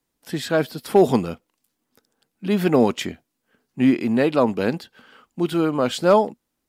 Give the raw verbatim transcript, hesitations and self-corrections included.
Hij schrijft het volgende. Lieve Noortje, nu je in Nederland bent, moeten we maar snel